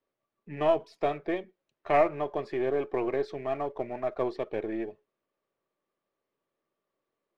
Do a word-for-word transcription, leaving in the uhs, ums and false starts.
No obstante, Carl no considera el progreso humano como una causa perdida.